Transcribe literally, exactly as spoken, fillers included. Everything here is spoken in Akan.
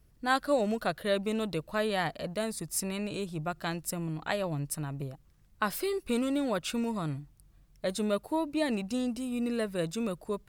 na aka wɔn mu kakra bi no de kwae a ɛda nsutene ne ehi baka ntam no ayɛ wɔn tenabea. Afe mpenu ne nwɔtwe mu hɔ no, adwumakuo bi a ne din di Unilever adwumakuo